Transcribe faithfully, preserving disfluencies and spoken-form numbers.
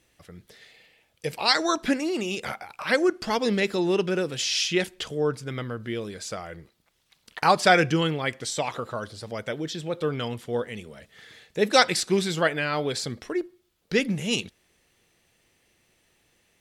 If I were Panini, I would probably make a little bit of a shift towards the memorabilia side. Outside of doing like the soccer cards and stuff like that, which is what they're known for anyway. They've got exclusives right now with some pretty big names.